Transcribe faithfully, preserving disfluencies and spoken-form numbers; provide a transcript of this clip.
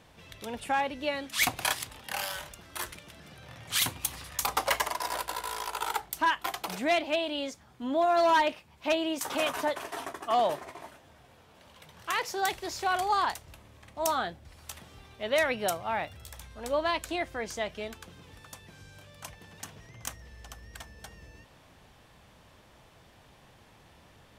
I'm going to try it again. Ha! Dread Hades. More like Hades can't touch... Oh. I actually like this shot a lot. Hold on. Yeah, there we go. Alright. I'm going to go back here for a second.